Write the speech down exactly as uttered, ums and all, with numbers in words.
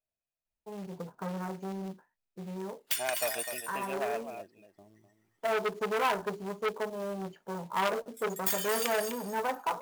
Vou ficar geladinho, entendeu? Ah, talvez tenha que ser gelado mesmo. É, tem que ser gelado, porque se você comer, tipo, a hora que você passa dois horas, não vai ficar